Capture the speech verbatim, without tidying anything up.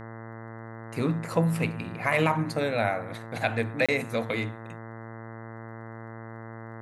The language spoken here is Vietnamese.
Thiếu không phẩy hai lăm thôi là là được D rồi.